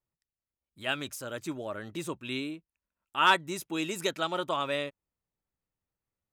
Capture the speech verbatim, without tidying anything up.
ह्या मिक्सराची वॉरंटी सोंपली? आठ दीस पयलींच घेतला मरे तो हांवें!